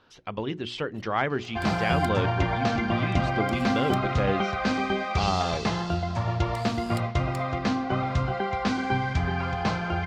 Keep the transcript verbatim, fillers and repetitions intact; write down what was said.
I believe there's certain drivers you can download where you can use the Wiimote because uh,